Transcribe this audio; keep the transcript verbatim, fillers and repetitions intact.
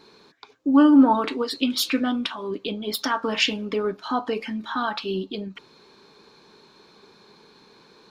Wilmot was instrumental in establishing the Republican Party in